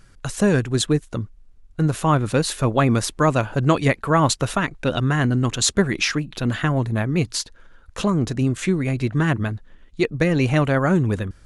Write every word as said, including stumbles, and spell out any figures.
A third was with them, and the five of us, for Weymouth's brother had not yet grasped the fact that a man and not a spirit shrieked and howled in our midst, clung to the infuriated madman, yet barely held our own with him.